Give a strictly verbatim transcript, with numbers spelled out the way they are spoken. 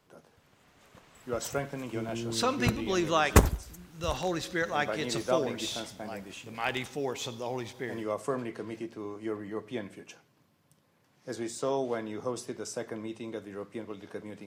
You are strengthening your national Some people believe like the Holy Spirit, like it's a force, like the mighty force of the Holy Spirit. And you are firmly committed to your European future. As we saw when you hosted the second meeting of the European Political Community